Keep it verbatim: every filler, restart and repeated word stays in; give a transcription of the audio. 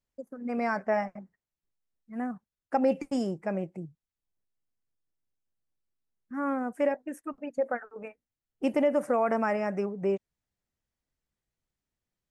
सुनने में आता है है ना। Committee, committee. हाँ, फिर आप किसको पीछे पड़ोगे। इतने तो फ्रॉड हमारे यहाँ दे, देश